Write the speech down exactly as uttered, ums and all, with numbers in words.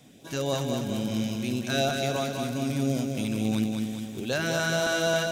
وهم بالآخرة هم يوقنون. أولئك